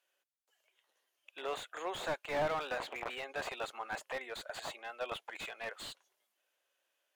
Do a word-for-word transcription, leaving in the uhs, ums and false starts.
Los Rus saquearon las viviendas y los monasterios, asesinando a los prisioneros.